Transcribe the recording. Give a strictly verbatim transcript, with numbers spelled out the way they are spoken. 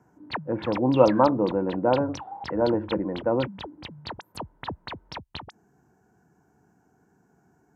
El segundo al mando del Endurance era el experimentado